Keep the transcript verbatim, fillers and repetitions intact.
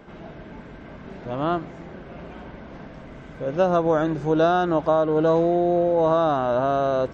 تمام. فذهبوا عند فلان وقالوا له ها